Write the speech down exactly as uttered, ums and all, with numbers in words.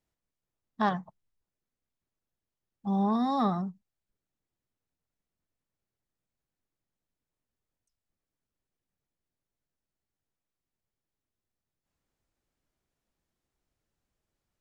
ค่ะอ๋อ